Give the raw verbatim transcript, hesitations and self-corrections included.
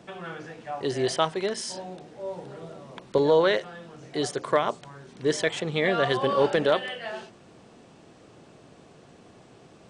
is the esophagus. Below it is the crop, this section here that has been opened up.